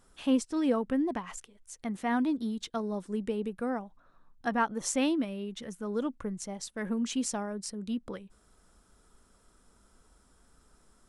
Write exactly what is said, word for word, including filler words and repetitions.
hastily opened the baskets and found in each a lovely baby girl, about the same age as the little princess for whom she sorrowed so deeply.